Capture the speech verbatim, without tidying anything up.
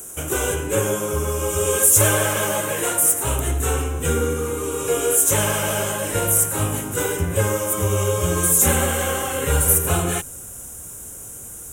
The news giant's coming, the news giant's coming, the news giant's coming.